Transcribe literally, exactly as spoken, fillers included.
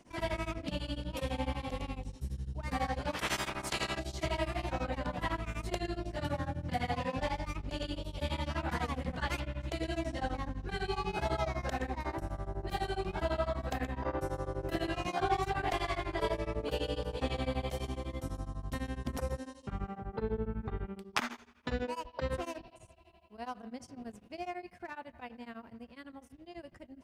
Well, the mission was very crowded by now, and the animals knew it couldn't